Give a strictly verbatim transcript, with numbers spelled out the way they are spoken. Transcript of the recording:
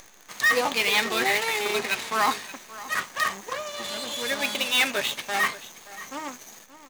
We all get ambushed. Look at the frog. What are we getting ambushed from?